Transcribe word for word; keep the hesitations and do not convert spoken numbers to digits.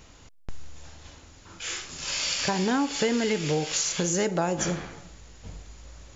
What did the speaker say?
канал фэмили бокс зе бади.